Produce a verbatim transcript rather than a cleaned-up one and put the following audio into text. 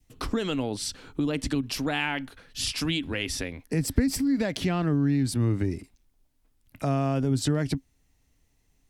criminals who like to go drag street racing. It's basically that Keanu Reeves movie uh, that was directed